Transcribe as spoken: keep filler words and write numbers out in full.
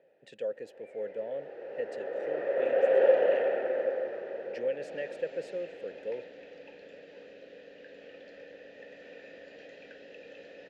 To Darkest Before Dawn, head to cold queens dot net. Join us next episode for Ghost.